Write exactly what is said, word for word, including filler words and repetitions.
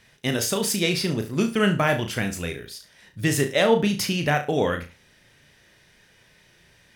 in association with Lutheran Bible Translators. Visit L B T dot org